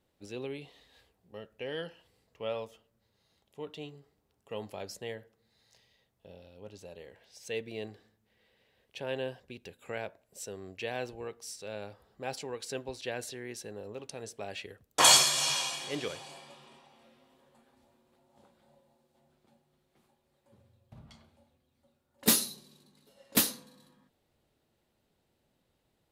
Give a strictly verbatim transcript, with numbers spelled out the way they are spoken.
Auxiliary, burnt there, twelve, fourteen, chrome five snare. Uh, what is that air? Sabian, China, beat the crap. Some Jazzworks, uh, Masterworks Simples Jazz Series, and a little tiny splash here. Enjoy.